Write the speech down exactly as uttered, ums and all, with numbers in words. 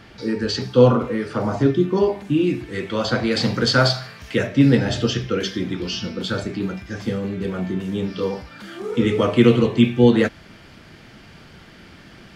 eh, del sector eh, farmacéutico y eh, todas aquellas empresas que atienden a estos sectores críticos, empresas de climatización, de mantenimiento y de cualquier otro tipo de